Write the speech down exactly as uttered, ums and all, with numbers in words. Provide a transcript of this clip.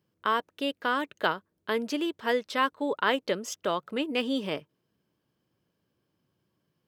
आपके कार्ट का अंजली फल चाकू आइटम स्टॉक में नहीं है।